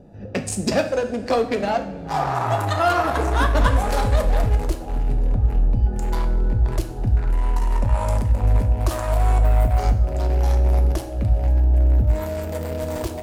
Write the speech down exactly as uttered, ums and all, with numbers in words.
It's definitely coconut.